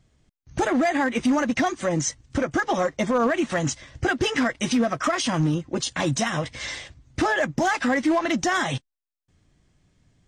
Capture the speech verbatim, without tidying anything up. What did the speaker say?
Put a red heart if you want to become friends. Put a purple heart if we're already friends. Put a pink heart if you have a crush on me, which I doubt. Put a black heart if you want me to die.